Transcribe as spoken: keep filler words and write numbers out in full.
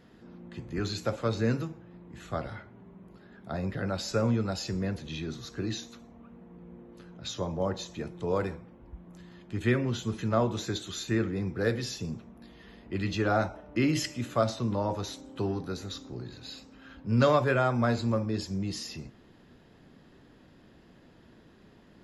O que Deus está fazendo e fará. A encarnação e o nascimento de Jesus Cristo, a sua morte expiatória. Vivemos no final do sexto selo e em breve sim, ele dirá, eis que faço novas todas as coisas. Não haverá mais uma mesmice.